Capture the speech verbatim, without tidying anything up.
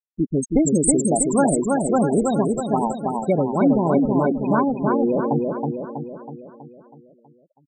Because businesses that grow, grow, grow with Shopify get a one dollar per month trial period.